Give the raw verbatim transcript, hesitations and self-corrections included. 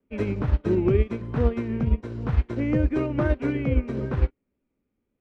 Waiting for you, hey, you girl, my dream.